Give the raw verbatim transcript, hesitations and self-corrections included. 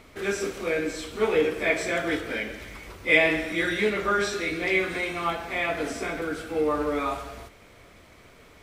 Disciplines, really, it affects everything. And your university may or may not have a Centers for uh,